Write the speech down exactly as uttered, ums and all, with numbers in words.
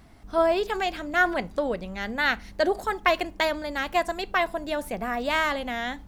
เฮ้ยทำไมทำหน้าเหมือนตูดอย่างนั้นน่ะแต่ทุกคนไปกันเต็มเลยนะแกจะไม่ไปคนเดียวเสียดายแย่เลยนะ